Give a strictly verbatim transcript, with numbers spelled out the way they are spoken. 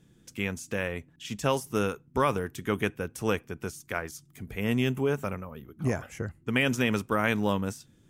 can't stay. She tells the brother to go get the tlick that this guy's companioned with. I don't know what you would call yeah, it. Yeah, sure. The man's name is Brian Lomas.